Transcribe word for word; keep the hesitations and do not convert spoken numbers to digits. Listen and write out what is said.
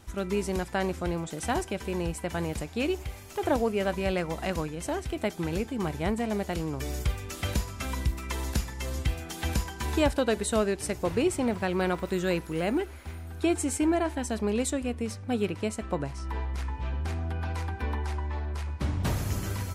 Φροντίζει να φτάνει η φωνή μου σε εσάς και αυτή είναι η Στεφανία Τσακίρη. Τα τραγούδια τα διαλέγω εγώ για εσάς και τα επιμελείται η Μαριάντζελα Μεταλλινού. Και αυτό το επεισόδιο της εκπομπής είναι βγαλμένο από τη ζωή που λέμε και έτσι σήμερα θα σας μιλήσω για τις μαγειρικές εκπομπές.